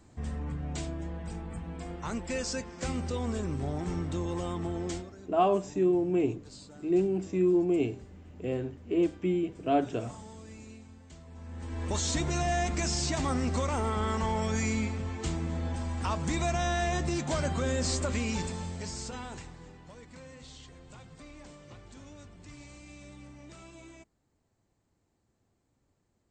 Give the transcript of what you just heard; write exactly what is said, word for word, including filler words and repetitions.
Anche se canto nel mondo l'amore. Lau Siu Mei, Ling Siu Mei and A P Raja. Possibile che siamo ancora noi a vivere di cuore questa vita che sale, poi cresce, va via, ma tu dimmi.